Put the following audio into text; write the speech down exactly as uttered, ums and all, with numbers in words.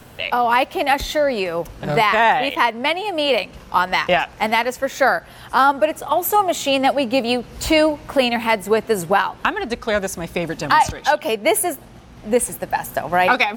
Oh, I can assure you that okay. we've had many a meeting on that, yeah. and that is for sure. Um, but it's also a machine that we give you two cleaner heads with as well. I'm going to declare this my favorite demonstration. I, okay, this is this is the best, though, right? Okay.